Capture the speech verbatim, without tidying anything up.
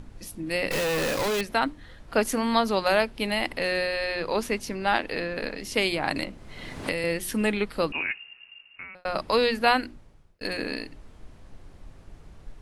Şimdi e, o yüzden kaçınılmaz olarak yine e, o seçimler e, şey yani e, sınırlı kalıyor. E, o yüzden e,